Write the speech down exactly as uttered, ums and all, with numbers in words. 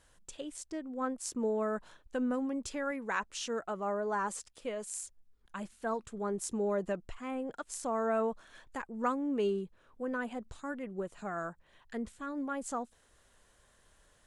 tasted once more the momentary rapture of our last kiss. I felt once more the pang of sorrow that wrung me when I had parted with her, and found myself